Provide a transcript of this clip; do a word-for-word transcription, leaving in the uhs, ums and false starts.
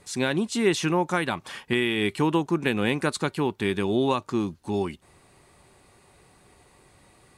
ですが、日英首脳会談、えー、共同訓練の円滑化協定で大枠合意。